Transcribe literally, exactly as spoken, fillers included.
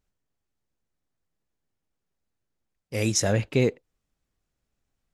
Ey, ¿sabes qué?